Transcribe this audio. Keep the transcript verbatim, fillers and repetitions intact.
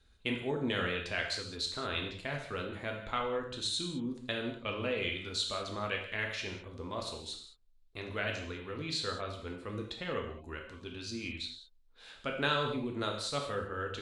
In ordinary attacks of this kind, Catherine had power to soothe and allay the spasmodic action of the muscles, and gradually release her husband from the terrible grip of the disease. But now he would not suffer her to